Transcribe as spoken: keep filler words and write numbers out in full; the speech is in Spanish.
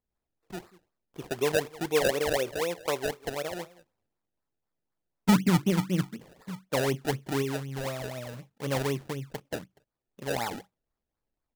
Que se come el tipo de prueba de todos para poder tomar agua. Estamos construyendo una producción importante. El agua.